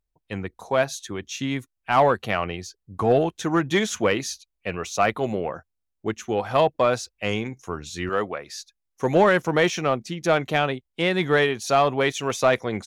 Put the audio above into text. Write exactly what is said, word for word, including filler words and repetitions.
in the quest to achieve our county's goal to reduce waste and recycle more, which will help us aim for zero waste. For more information on Teton County Integrated Solid Waste and Recycling